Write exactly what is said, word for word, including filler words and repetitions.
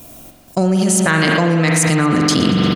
Only Hispanic, only Mexican on the team.